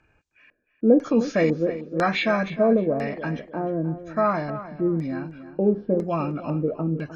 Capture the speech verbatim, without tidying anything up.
Local favourites Rashad Holloway and Aaron Pryor Junior also won on the undercard.